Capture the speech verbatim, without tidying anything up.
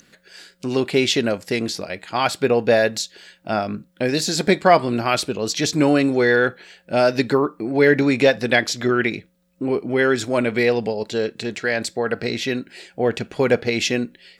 the location of things like hospital beds. Um, this is a big problem in hospitals, just knowing where uh, the where do we get the next Gertie? Where is one available to, to transport a patient or to put a patient